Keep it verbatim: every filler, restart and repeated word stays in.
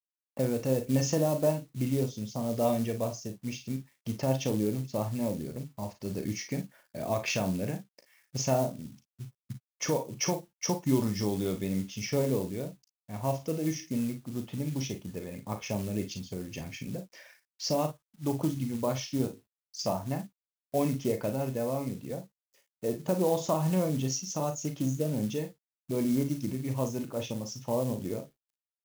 Evet, evet. Mesela ben biliyorsun sana daha önce bahsetmiştim. Gitar çalıyorum, sahne alıyorum haftada üç gün, eee, akşamları. Mesela çok çok çok yorucu oluyor benim için. Şöyle oluyor. eee, haftada üç günlük rutinim bu şekilde benim. Akşamları için söyleyeceğim şimdi. Saat dokuz gibi başlıyor sahne. on ikiye kadar devam ediyor. E, tabii o sahne öncesi saat sekizden önce böyle yedi gibi bir hazırlık aşaması falan oluyor.